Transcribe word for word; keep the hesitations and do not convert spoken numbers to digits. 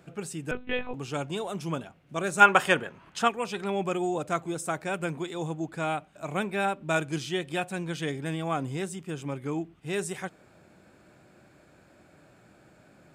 پرسی بژاردنیە و ئەنجومەنە بەڕێزان بەخێر بێن چەند ڕۆژێک لەمە بەرەوە تاکو ئێستاکە دەنگۆی ئێوە هەبوو کە ڕەنگە بارگرژێک یا تەنگەژەیەک لە نێوان هێزی پێشمەرگە و هێزی